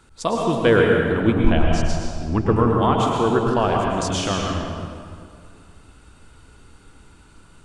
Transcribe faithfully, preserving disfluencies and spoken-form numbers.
South was buried, and a week passed, and Winterburn watched for a reply from Missus Sharman.